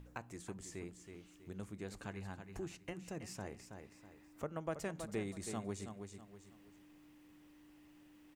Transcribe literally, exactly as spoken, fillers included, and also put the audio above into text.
artists wey be say we no fit just carry hand push enter the side. For number ten today, the song wey she